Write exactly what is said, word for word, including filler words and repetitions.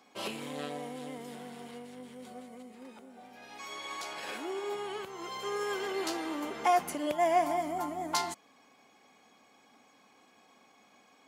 At last.